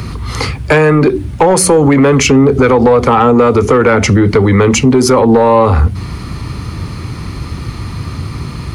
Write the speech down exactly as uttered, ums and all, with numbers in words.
And also we mentioned that Allah Ta'ala, the third attribute that we mentioned is that Allah